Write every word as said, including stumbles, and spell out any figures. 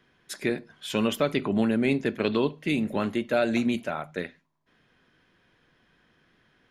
I disc sono stati comunemente prodotti in quantità limitate.